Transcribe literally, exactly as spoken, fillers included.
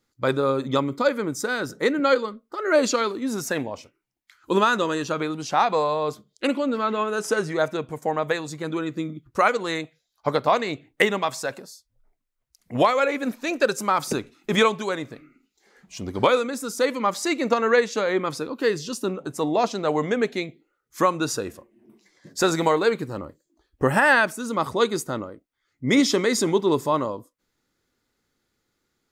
By the Yom Tovim it says, Ein Noilan, Tanarei Shoyla, uses the same lashon. And according to the Mandama that says you have to perform Avelos, you can't do anything privately. Hakatani, Ein Mafsekes. Why would I even think that it's mafsik if you don't do anything? Okay, it's just an, it's a lashon that we're mimicking from the Seifa. Says Gemara Levi Ketanoi. Perhaps this is a machlokes Tanoi. Misha Mesim Mutal Lefanov.